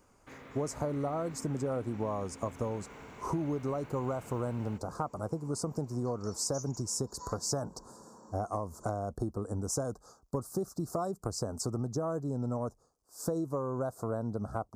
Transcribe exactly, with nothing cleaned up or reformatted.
was how large the majority was of those who would like a referendum to happen. I think it was something to the order of seventy-six percent uh, of uh, people in the south, but fifty-five percent, so the majority in the north, favour a referendum happening.